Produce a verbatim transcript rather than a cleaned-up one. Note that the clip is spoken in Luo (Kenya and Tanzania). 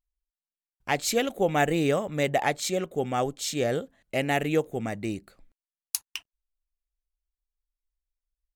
Achiel kuom ariyo med achiel kuom auchiel en ariyo kuom adek.